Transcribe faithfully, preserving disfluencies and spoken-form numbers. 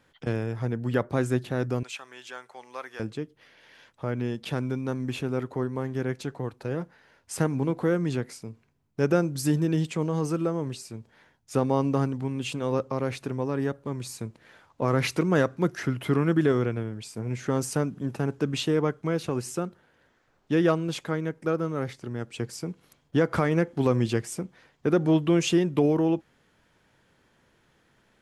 Ee, hani bu yapay zekaya danışamayacağın konular gelecek. Hani kendinden bir şeyler koyman gerekecek ortaya. Sen bunu koyamayacaksın. Neden? Zihnini hiç onu hazırlamamışsın. Zamanında hani bunun için ala- araştırmalar yapmamışsın. Araştırma yapma kültürünü bile öğrenememişsin. Hani şu an sen internette bir şeye bakmaya çalışsan ya yanlış kaynaklardan araştırma yapacaksın, ya kaynak bulamayacaksın, ya da bulduğun şeyin doğru olup